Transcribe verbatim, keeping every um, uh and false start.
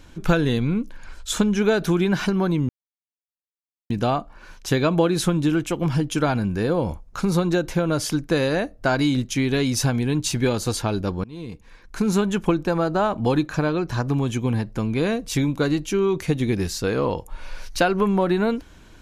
팔님, 손주가 둘인 할머니입니다. 제가 머리 손질을 조금 할 줄 아는데요. 큰손자 태어났을 때 딸이 일주일에 이, 삼 일은 집에 와서 살다 보니 큰손주 볼 때마다 머리카락을 다듬어주곤 했던 게 지금까지 쭉 해주게 됐어요. 짧은 머리는